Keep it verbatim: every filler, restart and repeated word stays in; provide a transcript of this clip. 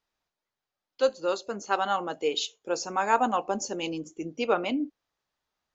Tots dos pensaven el mateix, però s'amagaven el pensament instintivament.